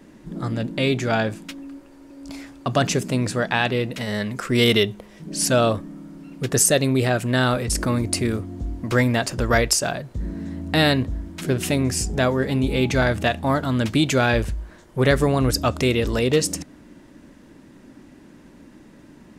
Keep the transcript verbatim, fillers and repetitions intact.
on the A drive, a bunch of things were added and created. So with the setting we have now, it's going to bring that to the right side. And for the things that were in the A drive that aren't on the B drive, whatever one was updated latest,